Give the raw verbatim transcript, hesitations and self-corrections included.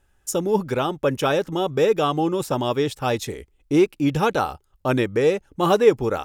સમૂહ ગ્રામ પંચાયતમાં બે ગામોનો સમાવેશ થાય છે, એક ઇઢાટા અને બે મહાદેવપુરા.